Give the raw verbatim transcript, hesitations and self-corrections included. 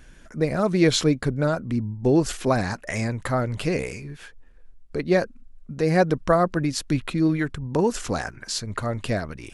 They obviously could not be both flat and concave, but yet they had the properties peculiar to both flatness and concavity.